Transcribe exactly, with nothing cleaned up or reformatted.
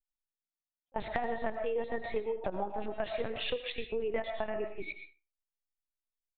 Les cases antigues han sigut en moltes ocasions substituïdes per edificis.